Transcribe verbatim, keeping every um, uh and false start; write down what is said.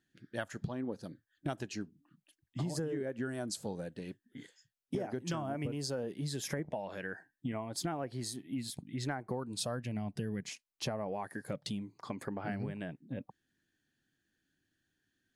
after playing with him? Not that you're he's oh, a, you had your hands full that day. You yeah, good term, no, I mean but, he's a he's a straight ball hitter. You know, it's not like he's he's he's not Gordon Sargent out there. Which shout out Walker Cup team, come from behind mm-hmm. win at, at